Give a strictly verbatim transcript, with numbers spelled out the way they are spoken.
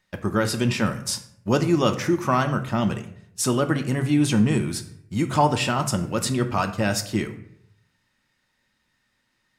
At Progressive Insurance, whether you love true crime or comedy, celebrity interviews or news, you call the shots on what's in your podcast queue.